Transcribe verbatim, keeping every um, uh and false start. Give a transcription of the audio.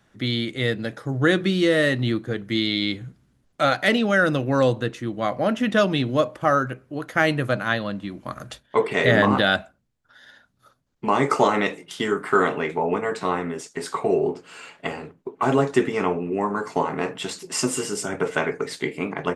be in the Caribbean, you could be uh, anywhere in the world that you want. Why don't you tell me what part, what kind of an island you want? Okay, And my uh, my climate here currently, well, wintertime is is cold, and I'd like to be in a warmer climate. Just since this is hypothetically speaking, I'd like